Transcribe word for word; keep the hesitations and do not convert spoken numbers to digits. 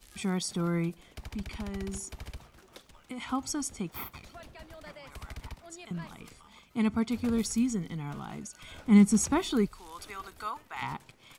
share our story because it helps us take in life, in a particular season in our lives. And it's especially cool to be able to go back